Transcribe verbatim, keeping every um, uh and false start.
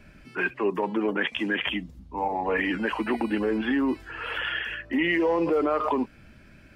da je to dobilo neki, neki, ovaj, neku drugu dimenziju. I onda nakon